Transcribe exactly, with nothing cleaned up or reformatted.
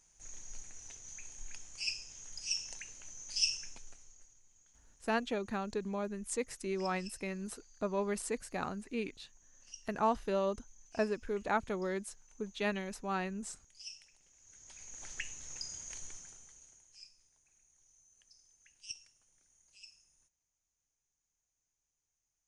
Sancho counted more than sixty wineskins of over six gallons each, and all filled, as it proved afterwards, with generous wines.